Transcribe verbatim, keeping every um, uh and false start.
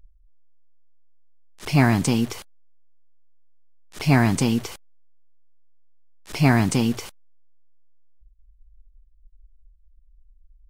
parentate, parentate, parentate.